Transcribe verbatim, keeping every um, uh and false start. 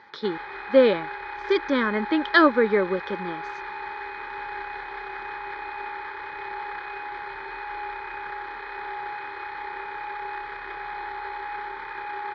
Keith, there. Sit down and think over your wickedness.